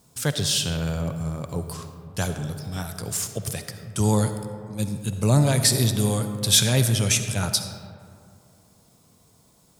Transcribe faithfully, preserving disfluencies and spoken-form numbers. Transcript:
offertes uh, uh, ook duidelijk maken of opwekken. Door, met, het belangrijkste is door te schrijven zoals je praat.